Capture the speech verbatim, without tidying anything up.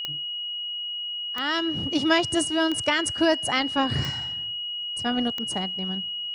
Ähm, ich möchte, dass wir uns ganz kurz einfach zwei Minuten Zeit nehmen.